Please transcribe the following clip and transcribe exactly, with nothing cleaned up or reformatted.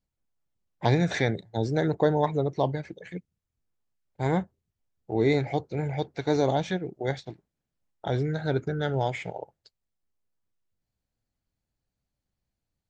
عايزين نتخانق، احنا عايزين نعمل قائمة واحدة نطلع بيها في الآخر، فاهمة؟ وإيه، نحط نحط كذا العاشر ويحصل. عايزين إن احنا الاتنين نعمل عشرة مع بعض.